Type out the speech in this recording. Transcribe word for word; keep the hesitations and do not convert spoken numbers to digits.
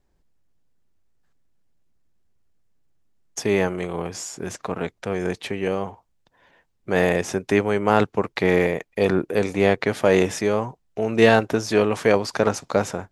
Sí, amigo, es, es correcto. Y de hecho yo me sentí muy mal porque el, el día que falleció, un día antes yo lo fui a buscar a su casa.